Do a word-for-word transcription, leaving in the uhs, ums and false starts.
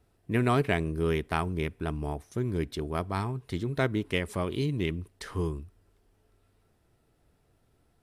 Nếu nói rằng người tạo nghiệp là một với người chịu quả báo, thì chúng ta bị kẹt vào ý niệm thường.